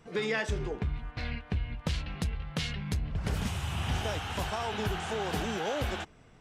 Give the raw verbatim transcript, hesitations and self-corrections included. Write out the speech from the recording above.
Ben jij zo dom? Kijk, Van Gaal doet het voor. Hoe hoog het...